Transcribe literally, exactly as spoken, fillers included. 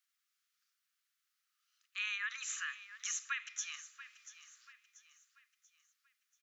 Эй, Алиса, диспепти.